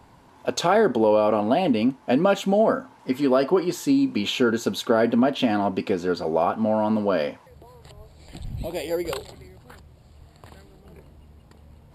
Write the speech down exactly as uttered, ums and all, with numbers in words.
a tire blowout on landing, and much more. If you like what you see, be sure to subscribe to my channel because there's a lot more on the way. Okay, here we go.